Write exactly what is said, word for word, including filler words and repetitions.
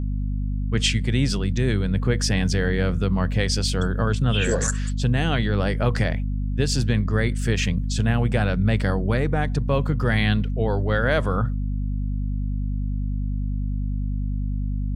which you could easily do in the quicksands area of the Marquesas or, or another sure. area. So now you're like, okay, this has been great fishing. So now we got to make our way back to Boca Grande or wherever.